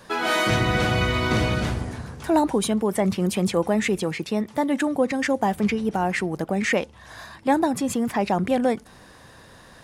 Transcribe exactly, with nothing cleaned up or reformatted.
特朗普宣布暂停全球关税九十天，但对中国征收百分之一百二十五的关税。两党进行财长辩论。